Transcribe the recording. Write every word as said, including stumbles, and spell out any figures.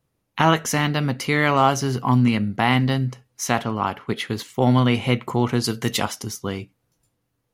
Alexander materializes on the abandoned satellite which was formerly headquarters of the Justice League.